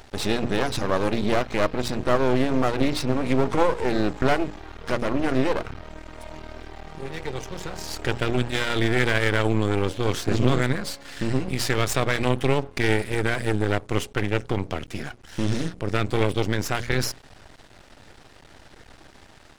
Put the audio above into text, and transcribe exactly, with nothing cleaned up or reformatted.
presidente Salvador Illa, que ha presentado hoy en Madrid, si no me equivoco, el plan Cataluña Lidera. Oye, que dos cosas. Cataluña Lidera era uno de los dos eslóganes uh-huh. y se basaba en otro que era el de la prosperidad compartida. Uh-huh. Por tanto, los dos mensajes